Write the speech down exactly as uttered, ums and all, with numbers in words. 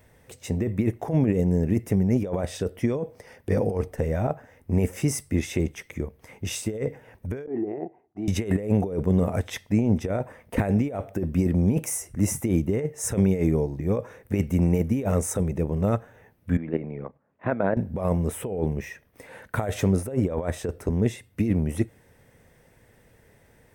içinde bir kumrenin ritmini yavaşlatıyor ve ortaya nefis bir şey çıkıyor. İşte böyle D J Lengo'ya bunu açıklayınca kendi yaptığı bir mix listeyi de Sami'ye yolluyor ve dinlediği an Sami de buna büyüleniyor. Hemen bağımlısı olmuş. Karşımızda yavaşlatılmış bir müzik